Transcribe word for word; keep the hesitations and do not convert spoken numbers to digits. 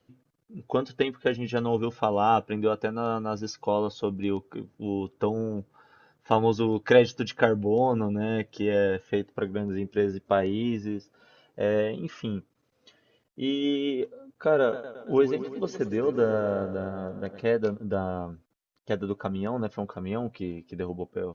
Quanto tempo que a gente já não ouviu falar, aprendeu até na- nas escolas sobre o, o tão famoso crédito de carbono, né, que é feito para grandes empresas e países, é, enfim. E, cara, o exemplo que você deu da, da, da queda da queda do caminhão, né, foi um caminhão que, que derrubou, pe-